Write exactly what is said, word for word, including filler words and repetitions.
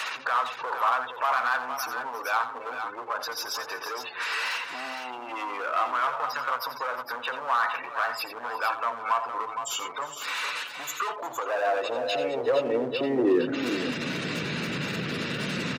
casos prováveis, Paraná vem em segundo lugar, com oito mil quatrocentos e sessenta e três, e a maior concentração por habitante é no Acre, tá? Em segundo lugar está no Mato Grosso do Sul. Então, nos preocupa, galera, a gente realmente...